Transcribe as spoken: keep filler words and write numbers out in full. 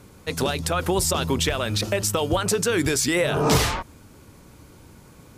Lake Taupo Cycle Challenge. It's the one to do this year.